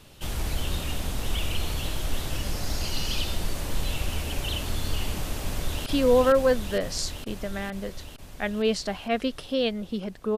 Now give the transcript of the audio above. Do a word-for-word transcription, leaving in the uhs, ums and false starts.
"You over with this," he demanded, and raised a heavy cane he had grown